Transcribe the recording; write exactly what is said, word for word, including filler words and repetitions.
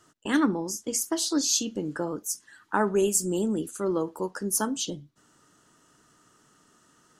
Animals, especially sheep and goats, are raised mainly for local consumption.